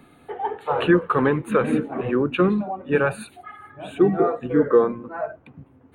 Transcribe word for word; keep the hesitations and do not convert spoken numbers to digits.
Kiu komencas juĝon, iras sub jugon.